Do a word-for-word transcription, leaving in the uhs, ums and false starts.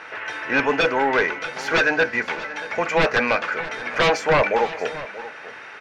일본 대 노르웨이, 스웨덴 대 미국, 호주와 덴마크, 프랑스와 모로코.